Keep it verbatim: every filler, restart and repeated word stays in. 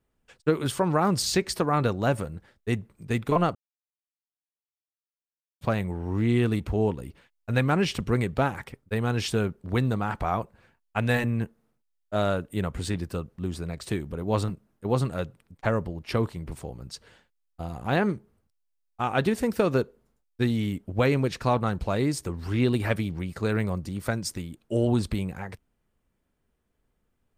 So it was from round six to round eleven. They'd, they'd gone up playing really poorly. And they managed to bring it back. They managed to win the map out. And then, uh, you know, proceeded to lose the next two. But it wasn't, it wasn't a terrible choking performance. Uh, I am... I do think, though, that the way in which Cloud nine plays, the really heavy re-clearing on defense, the always being active